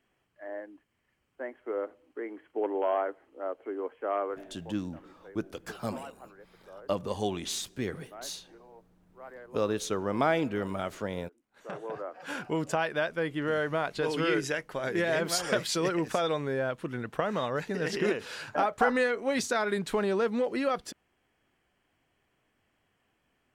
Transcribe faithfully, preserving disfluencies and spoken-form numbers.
And thanks for bringing Sport Alive uh, through your show. And to do with the coming of the Holy Spirit. Well, it's a reminder, my friend. So well done. We'll take that. Thank you very much. That's we'll really, use that quote. Yeah, again, absolutely. absolutely. Yes. We'll put it on the uh, put it in a promo. I reckon that's good. Uh, Premier, we started in twenty eleven. What were you up to?